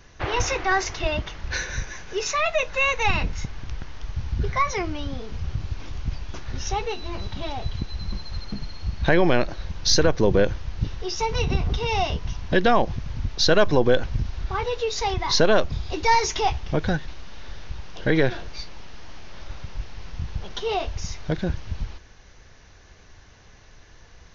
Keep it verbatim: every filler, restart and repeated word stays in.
Yes, it does kick. You said it didn't. You guys are mean. You said it didn't kick. Hang on a minute. Sit up a little bit. You said it didn't kick. It don't. Sit up a little bit. Why did you say that? Sit up. It does kick. Okay. It there you kicks. go. It kicks. Okay.